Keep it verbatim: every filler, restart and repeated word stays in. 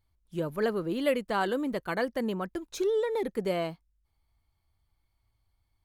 எவ்வளவு வெயில் அடித்தாலும் இந்த கடல் தண்ணி மட்டும் சில்லுன்னு இருக்குதே.